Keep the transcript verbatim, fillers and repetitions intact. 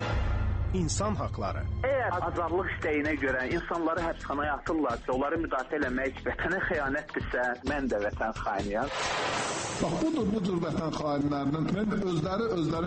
İnsan haqları. Əgər azadlıq istəyinə görə insanları həbsxanaya atırlarsa, onları müdafiə eləmək vətənə xəyanətdirsə, mən də vətən xainiyəm. Bax, budur, budur vətən xainlərinin. Mən özləri, özləri